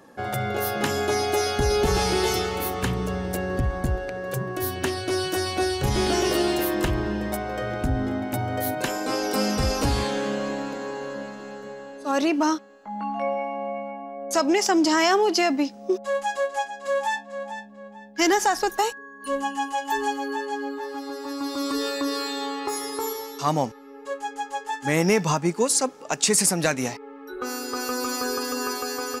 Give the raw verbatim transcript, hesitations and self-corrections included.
Sorry बा, सबने समझाया मुझे अभी, है ना शाश्वत भाई? हाँ मॉम, मैंने भाभी को सब अच्छे से समझा दिया है।